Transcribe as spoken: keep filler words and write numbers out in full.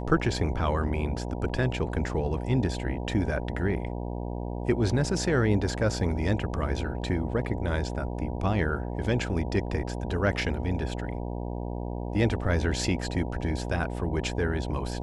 Purchasing power means the potential control of industry to that degree. It was necessary in discussing the enterpriser to recognize that the buyer eventually dictates the direction of industry. The enterpriser seeks to produce that for which there is most